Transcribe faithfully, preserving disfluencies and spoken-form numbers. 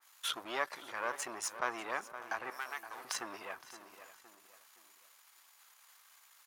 Zubiak garatzen ez badira, harremanak ahultzen dira.